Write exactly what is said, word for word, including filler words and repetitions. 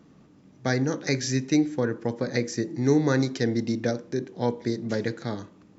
by not exiting for the proper exit no money can be deducted or paid by the car